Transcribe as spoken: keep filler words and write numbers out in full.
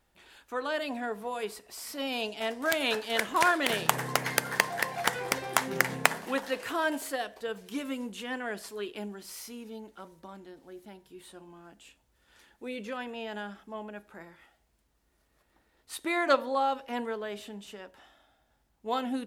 for letting her voice sing and ring in harmony with the concept of giving generously and receiving abundantly. Thank you so much. Will you join me in a moment of prayer? Spirit of love and relationship, one who